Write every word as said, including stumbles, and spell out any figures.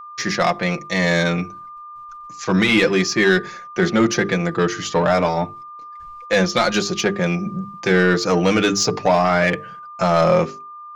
shopping, and for me, at least here, there's no chicken in the grocery store at all. And it's not just a chicken. There's a limited supply of